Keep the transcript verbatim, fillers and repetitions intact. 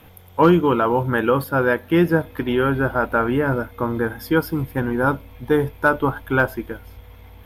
Oigo la voz melosa de aquellas criollas ataviadas con graciosa ingenuidad de estatuas clásicas.